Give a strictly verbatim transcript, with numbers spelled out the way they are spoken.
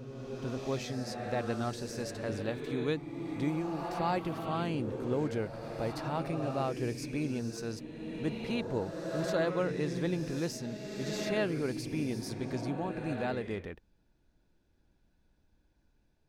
to the questions that the narcissist has left you with? Do you try to find closure by talking about your experiences with people? Whosoever is willing to listen, you just share your experiences because you want to be validated.